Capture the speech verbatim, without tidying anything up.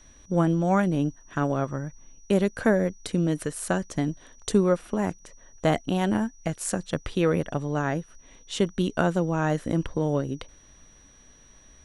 One morning, however, it occurred to Missus Sutton to reflect that Anna, at such a period of life, should be otherwise employed.